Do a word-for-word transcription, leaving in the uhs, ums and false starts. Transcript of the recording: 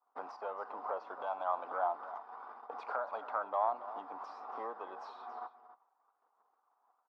instead of a compressor down there on the ground. It's currently turned on. You can hear that it's